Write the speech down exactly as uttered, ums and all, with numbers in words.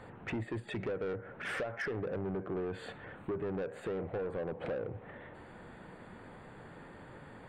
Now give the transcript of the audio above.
pieces together, fracturing the endonucleus within that same horizontal plane.